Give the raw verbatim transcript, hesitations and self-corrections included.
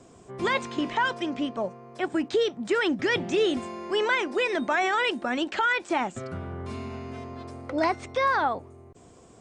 Let's keep helping people. If we keep doing good deeds, we might win the Bionic Bunny contest. Let's go.